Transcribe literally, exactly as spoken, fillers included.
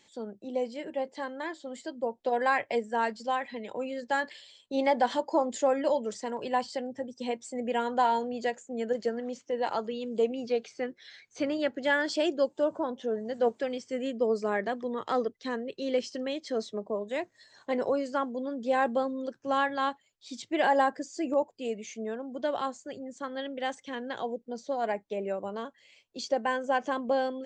musun? İlacı üretenler sonuçta doktorlar, eczacılar. Hani, o yüzden yine daha kontrollü olur. Sen o ilaçların tabii ki hepsini bir anda almayacaksın ya da "Canım istedi, alayım." demeyeceksin. Senin yapacağın şey doktor kontrolünde, doktorun istediği dozlarda bunu alıp kendini iyileştirmeye çalışmak olacak. Hani, o yüzden bunun diğer bağımlılıklarla hiçbir alakası yok diye düşünüyorum. Bu da aslında insanların biraz kendini avutması olarak geliyor bana. İşte, "Ben zaten bağımlıyım."